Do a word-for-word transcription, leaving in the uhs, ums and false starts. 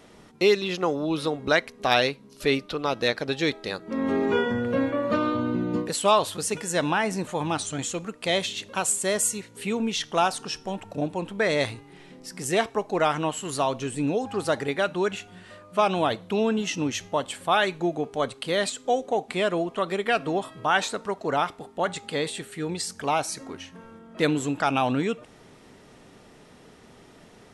Eles não usam black tie feito na década de oitenta. Pessoal, se você quiser mais informações sobre o cast, acesse filmes clássicos ponto com ponto b r. Se quiser procurar nossos áudios em outros agregadores, vá no iTunes, no Spotify, Google Podcast ou qualquer outro agregador, basta procurar por podcast Filmes Clássicos. Temos um canal no YouTube.